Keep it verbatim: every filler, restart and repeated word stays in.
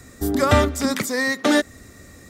Got to take me.